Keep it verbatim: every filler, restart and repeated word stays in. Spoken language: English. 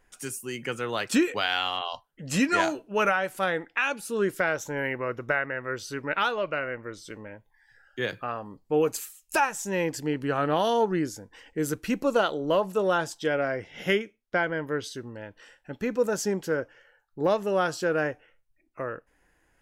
Justice League because they're like, do you, well. Do you know yeah. what I find absolutely fascinating about the Batman versus Superman? I love Batman versus Superman. Yeah. Um, but what's fascinating to me beyond all reason is the people that love The Last Jedi hate Batman versus Superman, and people that seem to love The Last Jedi or